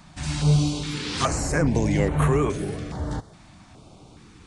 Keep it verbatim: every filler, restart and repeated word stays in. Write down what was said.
Assemble your crew.